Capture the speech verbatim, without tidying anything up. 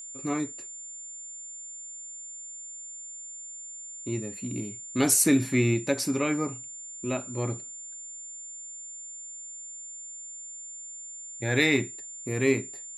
نايت. ايه ده، في ايه؟ مثل في تاكسي درايفر؟ لا برضه. يا ريت يا ريت.